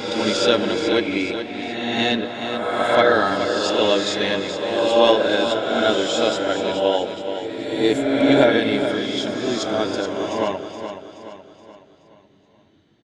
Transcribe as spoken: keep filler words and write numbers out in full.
twenty-seven of Whitby, and a firearm is still outstanding, as well as another suspect involved. If you have any information, please contact Toronto.